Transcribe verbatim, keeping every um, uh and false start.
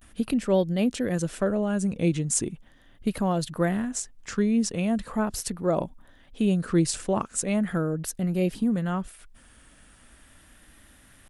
He controlled nature as a fertilizing agency. He caused grass, trees, and crops to grow. He increased flocks and herds and gave human off.